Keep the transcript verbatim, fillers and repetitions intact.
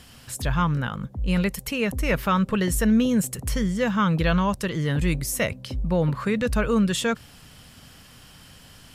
Västra hamnen. Enligt T T fann polisen minst tio handgranater i en ryggsäck. Bombskyddet har undersökt